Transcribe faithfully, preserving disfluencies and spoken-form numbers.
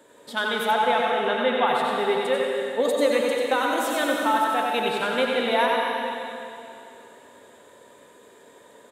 निशाने साधे अपने लंबे भाषण दे विच। उस दे विच कांग्रेसियां नूं खास करके निशाने ते लिया।